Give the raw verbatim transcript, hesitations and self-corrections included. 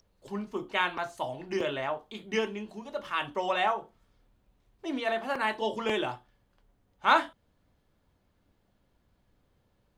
คุณฝึกงานมาสองเดือนแล้วอีกเดือนนึงคุณก็จะผ่านโปรแล้วไม่มีอะไรพัฒนาตัวคุณเลยเหรอฮะ